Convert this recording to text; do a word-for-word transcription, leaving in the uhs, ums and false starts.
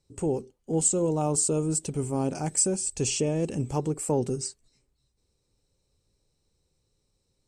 Support also allows servers to provide access to shared and public folders.